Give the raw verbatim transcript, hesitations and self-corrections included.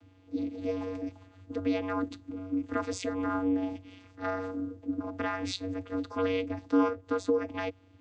je dobijena od profesionalne branše, dakle od kolega. To, to su uvek naj